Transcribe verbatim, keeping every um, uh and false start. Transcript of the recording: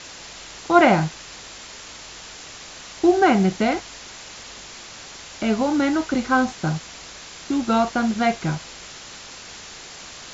Ωραία. Πού μένετε? Εγώ μένω Κρυχάνστα. Του Γόταν δέκα.